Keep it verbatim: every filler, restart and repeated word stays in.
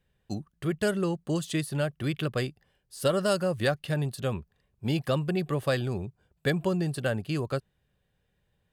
ట్విట్టర్లో పోస్ట్ చేసిన ట్వీట్లపై సరదాగా వ్యాఖ్యానించడం మీ కంపెనీ ప్రొఫైల్ను పెంపొందించడానికి ఒక.